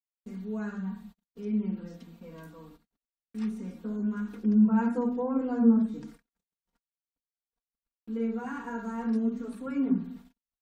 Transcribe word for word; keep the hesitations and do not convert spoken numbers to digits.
se guarda en el refrigerador y se toma un vaso por las noches. Le va a dar mucho sueño